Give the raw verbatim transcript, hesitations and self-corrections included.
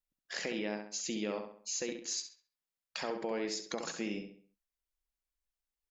cheia, suo, seits, cowbois, gochfi.